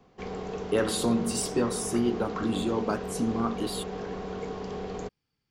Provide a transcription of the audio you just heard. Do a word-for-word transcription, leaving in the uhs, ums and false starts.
Elles sont dispersées dans plusieurs bâtiments et